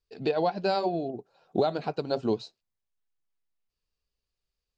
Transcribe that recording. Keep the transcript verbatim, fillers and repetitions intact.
بيع واحده و... واعمل حتى منها فلوس.